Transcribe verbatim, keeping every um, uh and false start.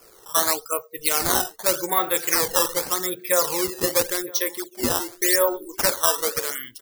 کەفتریانە کە گومان دەکرێتەوە کەسانێک کە ڕووی پێ دەکەن چەکێکیان پێ و تەر هەڵدەگرن.